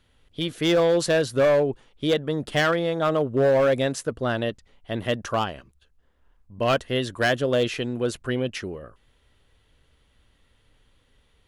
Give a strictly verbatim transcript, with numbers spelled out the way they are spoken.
He feels as though he had been carrying on a war against the planet and had triumphed. But his gratulation was premature.